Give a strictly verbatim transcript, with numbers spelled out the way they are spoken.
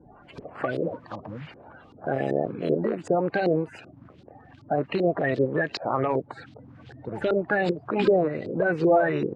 And indeed, sometimes I think I regret a lot. Sometimes that's why